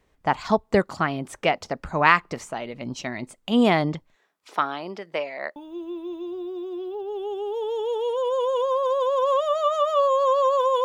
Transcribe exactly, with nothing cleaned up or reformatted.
that help their clients get to the proactive side of insurance and find their